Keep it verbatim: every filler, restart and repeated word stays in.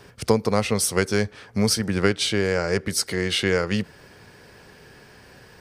v tomto našom svete musí byť väčšie a epickejšie a vy